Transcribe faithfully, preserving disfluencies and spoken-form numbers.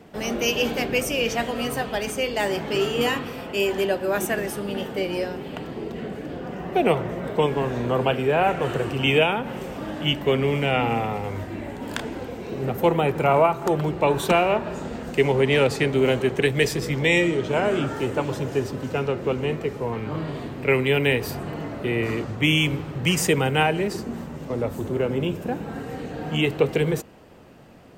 Esta especie que ya comienza, parece la despedida eh, de lo que va a ser de su ministerio. Bueno, con, con normalidad, con tranquilidad y con una, una forma de trabajo muy pausada que hemos venido haciendo durante tres meses y medio ya y que estamos intensificando actualmente con reuniones eh, bi, bisemanales con la futura ministra. Y estos tres meses